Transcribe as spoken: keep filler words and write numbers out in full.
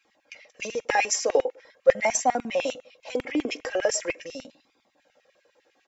Lee Dai-soh, Vanessa Mae, Henry Nicholas Ridley.